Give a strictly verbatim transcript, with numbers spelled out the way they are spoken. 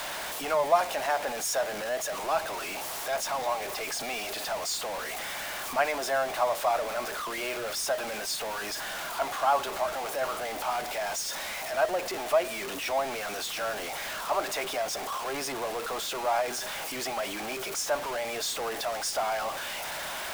You know, a lot can happen in seven minutes, and luckily, that's how long it takes me to tell a story. My name is Aaron Califato, and I'm the creator of seven minute Stories. I'm proud to partner with Evergreen Podcasts, and I'd like to invite you to join me on this journey. I'm going to take you on some crazy roller coaster rides using my unique extemporaneous storytelling style.